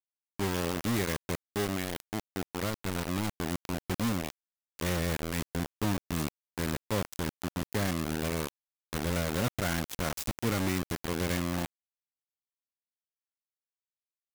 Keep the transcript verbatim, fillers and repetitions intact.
devo dire che come cultura generalmente di comune eh, nei confronti delle forze repubblicane della, della, della Francia sicuramente troveremmo